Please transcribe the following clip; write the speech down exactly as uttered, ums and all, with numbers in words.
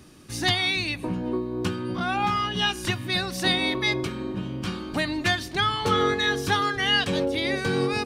Safe. Oh, yes, you feel safe when there's no one else on earth but you.